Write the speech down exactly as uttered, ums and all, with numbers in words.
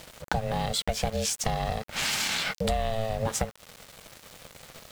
comme spécialiste de Marcel